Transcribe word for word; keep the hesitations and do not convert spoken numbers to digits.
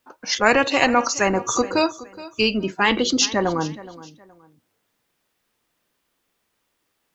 schleuderte er noch seine Krücke gegen die feindlichen Stellungen.